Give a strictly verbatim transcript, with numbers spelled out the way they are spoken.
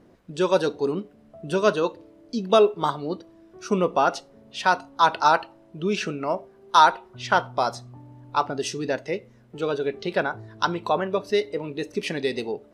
যোগাযোগ করুন। যোগাযোগ ইকবাল মাহমুদ শূন্য পাঁচ সাত আট আট দুই শূন্য আট সাত পাঁচ। আপনাদের সুবিধার্থে যোগাযোগের ঠিকানা আমি কমেন্ট বক্সে এবং ডেসক্রিপশনে দিয়ে দেব।